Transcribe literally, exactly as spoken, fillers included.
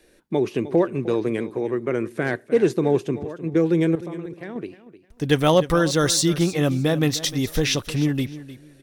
most important building in Coburg, but in fact, it is the most important building in Northumberland County. The developers are seeking an amendment to the official community